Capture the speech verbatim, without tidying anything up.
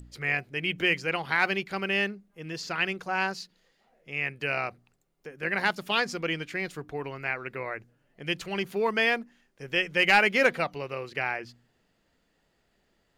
Man, they need bigs. They don't have any coming in in this signing class, and uh, they're going to have to find somebody in the transfer portal in that regard. And then twenty-four, man, they they got to get a couple of those guys.